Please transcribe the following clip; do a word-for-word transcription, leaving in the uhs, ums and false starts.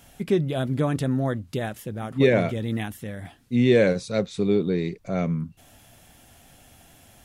You could um, go into more depth about what yeah. you're getting at there. Yes, absolutely. Um,